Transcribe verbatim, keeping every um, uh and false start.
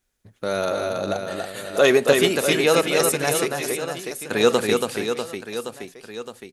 فلا. طيب انت في في رياضه بتحس انها فيك؟ رياضه فيك رياضه فيك رياضه فيك رياضه فيك